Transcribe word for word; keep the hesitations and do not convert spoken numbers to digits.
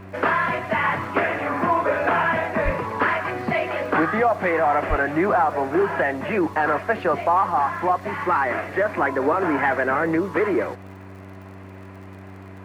With your paid order for the new album, we'll send you an official Baja floppy flyer, just like the one we have in our new video.